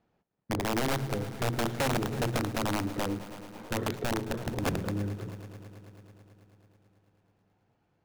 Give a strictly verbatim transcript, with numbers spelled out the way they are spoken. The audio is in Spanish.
Mi relato es basado y temperamental, arrestado por su comportamiento.